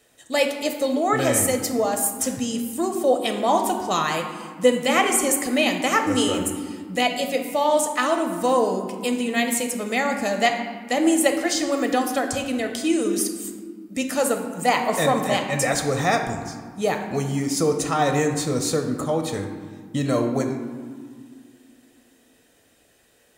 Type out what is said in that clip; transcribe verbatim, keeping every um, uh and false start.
Like if the Lord Man. has said to us to be fruitful and multiply, then that is his command. That That's means right. that if it falls out of vogue in the United States of America, that, that means that Christian women don't start taking their cues because of that or from and, that. And, and that's what happens. Yeah. When you're so tied into a certain culture, you know, when